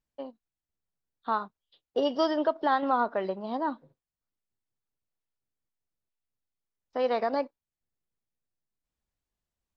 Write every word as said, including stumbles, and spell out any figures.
हाँ, एक दो दिन का प्लान वहां कर लेंगे, है ना? सही रहेगा ना?